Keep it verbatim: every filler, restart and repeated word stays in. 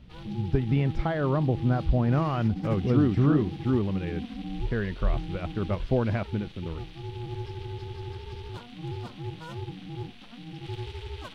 the, the entire Rumble from that point on. Oh, Drew, Drew, Drew eliminated Karrion Kross after about four and a half minutes in the ring.